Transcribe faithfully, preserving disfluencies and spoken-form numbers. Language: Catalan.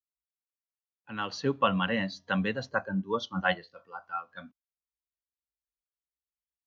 En el seu palmarès també destaquen dues medalles de plata al campionat.